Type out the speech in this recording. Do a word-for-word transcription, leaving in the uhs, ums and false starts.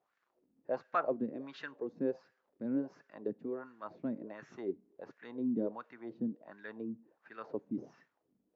As part of the admission process, parents and the children must write an essay explaining their motivation and learning philosophies.